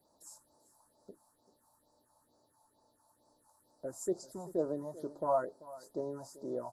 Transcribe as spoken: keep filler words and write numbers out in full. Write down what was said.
A sixteenth of an inch apart, stainless steel.